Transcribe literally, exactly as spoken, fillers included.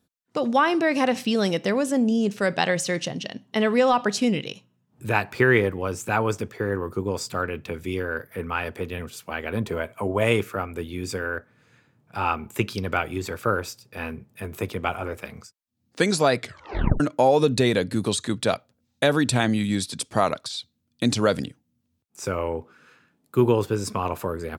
But Weinberg had a feeling that there was a need for a better search engine and a real opportunity. That period was, that was the period where Google started to veer, in my opinion, which is why I got into it, away from the user, um, thinking about user first and, and thinking about other things. Things like all the data Google scooped up every time you used its products into revenue. So Google's business model, for example,